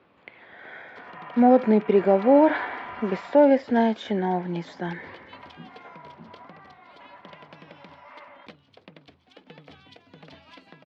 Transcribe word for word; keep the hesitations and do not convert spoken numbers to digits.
Модный приговор, бессовестная чиновница.